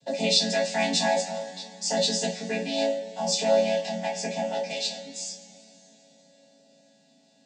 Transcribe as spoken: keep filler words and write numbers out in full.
Locations are franchise-owned, such as the Caribbean, Australia, and Mexican locations.